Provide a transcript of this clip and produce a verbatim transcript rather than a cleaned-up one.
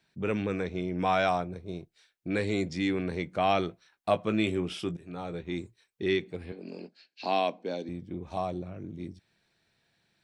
ब्रह्म नहीं, माया नहीं, नहीं जीव नहीं काल, अपनी ही सुधि ना रही, एक रहे उन्होंने। हा प्यारी जू, हा लाडली जू।